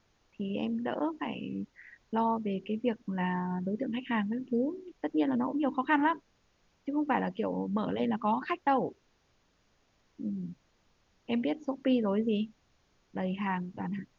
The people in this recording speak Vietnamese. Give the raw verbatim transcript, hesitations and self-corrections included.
thì em đỡ phải lo về cái việc là đối tượng khách hàng các thứ. Tất nhiên là nó cũng nhiều khó khăn lắm, chứ không phải là kiểu mở lên là có khách đâu. Ừ. Em biết Shopee rồi gì, đầy hàng toàn hàng.